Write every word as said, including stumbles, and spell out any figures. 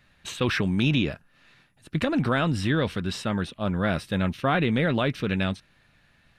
social media. It's becoming ground zero for this summer's unrest. And on Friday, Mayor Lightfoot announced